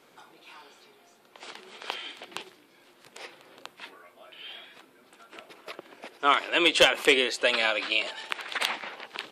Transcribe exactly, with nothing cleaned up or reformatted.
Alright, let me try to figure this thing out again.